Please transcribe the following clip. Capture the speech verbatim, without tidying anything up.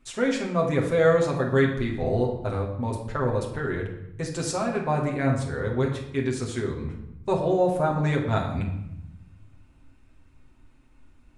Administration of the affairs of a great people at a most perilous period is decided by the answer in which it is assumed, the whole family of man